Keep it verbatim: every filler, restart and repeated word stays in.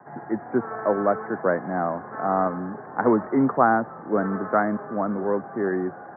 It's just electric right now. Um, I was in class when the Giants won the World Series.